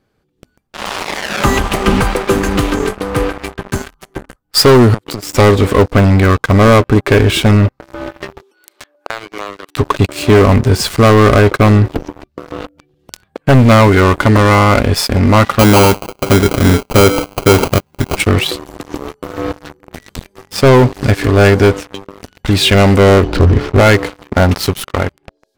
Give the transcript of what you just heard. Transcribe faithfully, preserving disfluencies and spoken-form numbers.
So you have to start with opening your camera application, and now you have to click here on this flower icon, and now your camera is in macro mode, editing pictures. So if you liked it, please remember to leave a like and subscribe.